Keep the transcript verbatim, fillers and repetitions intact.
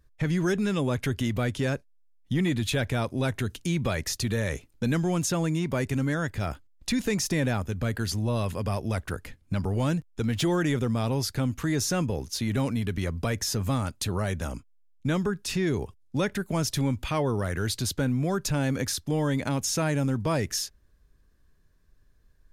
Have you ridden an electric e-bike yet? You need to check out Lectric E-Bikes today, the number one selling e-bike in America. Two things stand out that bikers love about Lectric. Number one, the majority of their models come pre-assembled, so you don't need to be a bike savant to ride them. Number two, Lectric wants to empower riders to spend more time exploring outside on their bikes.